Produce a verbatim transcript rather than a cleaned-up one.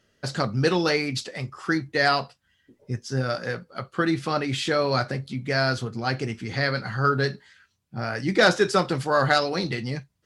It's called Middle Aged and Creeped Out. It's a, a, a pretty funny show. I think you guys would like it if you haven't heard it. Uh, you guys did something for our Halloween, didn't you?